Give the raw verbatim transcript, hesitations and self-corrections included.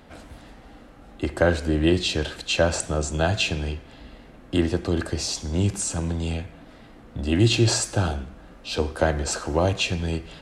И каждый вечер в час назначенный, или это только снится мне, девичий стан, шелками схваченный,